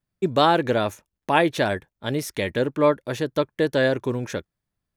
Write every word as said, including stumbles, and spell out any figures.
Bar graph, pie chart आनी scatter plot अशे तकटे तयार करूंक शकतात.